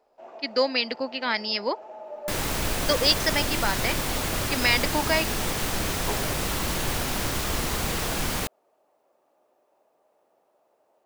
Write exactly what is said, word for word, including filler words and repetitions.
कि दो मेंढकों की कहानी है वो। तो एक समय की बात है कि मेंढकों का एक